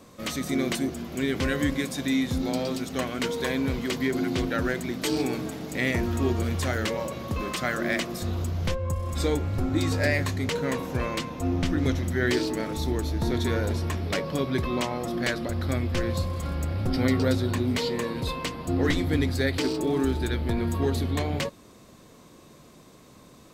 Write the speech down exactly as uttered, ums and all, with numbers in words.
sixteen oh two, whenever you get to these laws and start understanding them, you'll be able to go directly to them and pull the entire law, the entire act. So these acts can come from pretty much a various amount of sources, such as like public laws passed by Congress, joint resolutions, or even executive orders that have been the force of law.